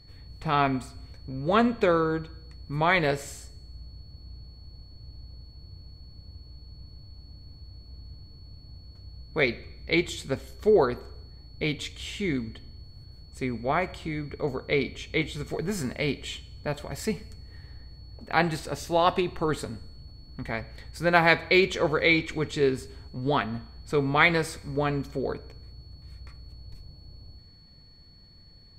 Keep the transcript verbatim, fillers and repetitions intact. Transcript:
times one third minus wait, h to the fourth, h cubed. See, y cubed over h. H to the fourth. This is an h. That's why. See, I'm just a sloppy person. Okay. So then I have h over h, which is one. So minus one fourth.